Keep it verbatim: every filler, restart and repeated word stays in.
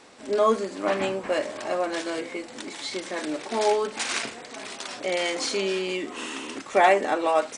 Nose is running, but I want to know if, it, if she's having a cold. And she cried a lot